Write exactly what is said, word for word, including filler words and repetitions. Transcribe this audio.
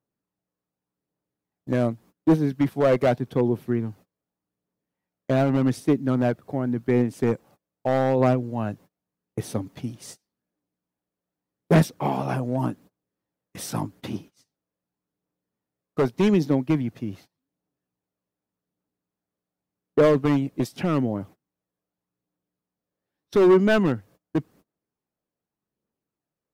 Now, this is before I got to total freedom. And I remember sitting on that corner of the bed and said, all I want is some peace. That's all I want is some peace. Because demons don't give you peace. They'll bring is turmoil. So remember, the,